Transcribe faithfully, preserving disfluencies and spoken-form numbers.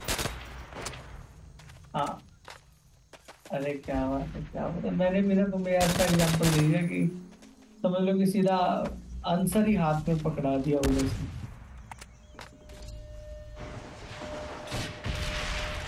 हाँ अरे क्या बात है, क्या बात है। मैंने भी ना तुम्हें ऐसा एग्जांपल दिया कि समझ लो कि सीधा आंसर ही हाथ में पकड़ा दिया उधर से।